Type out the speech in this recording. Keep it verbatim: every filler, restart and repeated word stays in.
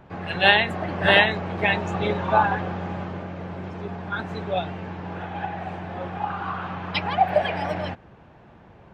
And then, then you can just lean it back. Just do the massive one. I kind of feel like I look like